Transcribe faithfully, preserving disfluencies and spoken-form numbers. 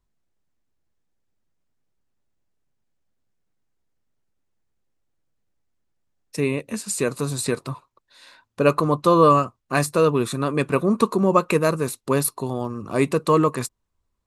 Sí, eso es cierto, eso es cierto. Pero como todo ha estado evolucionando, me pregunto cómo va a quedar después con ahorita todo lo que